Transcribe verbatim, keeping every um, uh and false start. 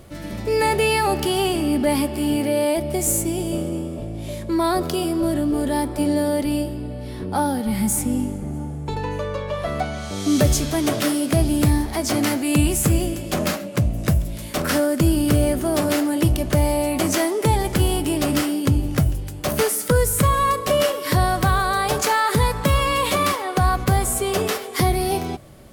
नदियों की बहती रेत सी, माँ की मुरमुराती लोरी और हंसी, बचपन की गलियां अजनबी सी, खो दिए वो इमली के पेड़ जंगल की गिलगी, फुसफुसाती हवाएं चाहते हैं वापसी हर एक